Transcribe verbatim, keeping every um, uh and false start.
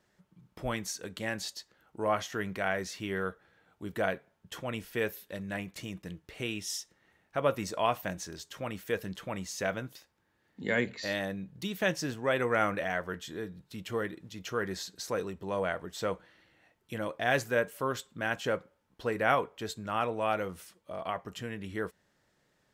points against rostering guys here. We've got twenty-fifth and nineteenth in pace. How about these offenses? twenty-fifth and twenty-seventh. Yikes. And defense is right around average. Uh, Detroit Detroit is slightly below average. So, you know, as that first matchup played out, just not a lot of uh, opportunity here.